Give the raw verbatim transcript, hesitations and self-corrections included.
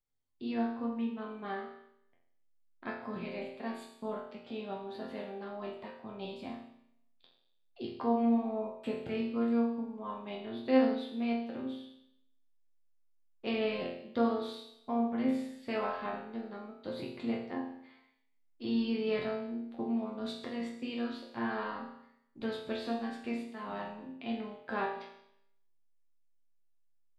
Iba con mi mamá a coger el transporte que íbamos a hacer una vuelta con ella. Y como, ¿qué te digo yo? Como a menos de dos metros, eh, dos hombres se bajaron de una motocicleta y dieron como unos tres tiros a dos personas que estaban en un carro.